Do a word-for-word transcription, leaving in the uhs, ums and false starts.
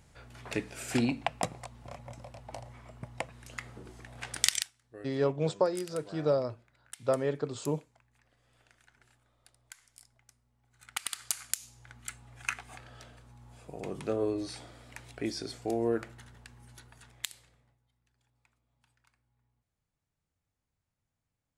Take the feet. E alguns países aqui da, da América do Sul. Fold those pieces forward.